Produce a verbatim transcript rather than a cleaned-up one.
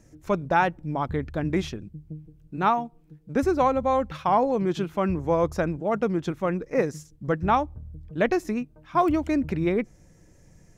for that market condition. Now, this is all about how a mutual fund works and what a mutual fund is. But now, let us see how you can create